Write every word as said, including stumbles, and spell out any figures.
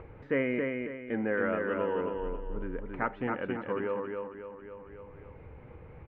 say in their uh, little, what is it, caption editorial,